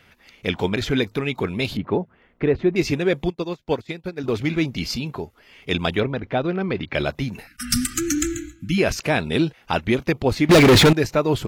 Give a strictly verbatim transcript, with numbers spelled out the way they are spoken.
El comercio electrónico en México creció diecinueve punto dos por ciento en el dos mil veinticinco, el mayor mercado en América Latina. Díaz-Canel advierte posible agresión de Estados